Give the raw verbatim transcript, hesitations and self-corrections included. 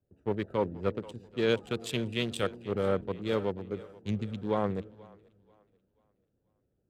człowiekowi, za te wszystkie przedsięwzięcia, które podjęło wobec indywidualnych